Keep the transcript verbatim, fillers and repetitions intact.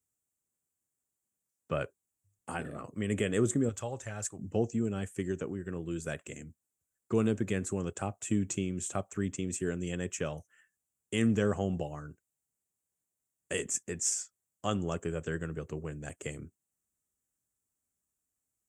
But I don't yeah. know. I mean, again, it was going to be a tall task. Both you and I figured that we were going to lose that game. Going up against one of the top two teams, top three teams here in the N H L in their home barn. It's it's unlikely that they're going to be able to win that game.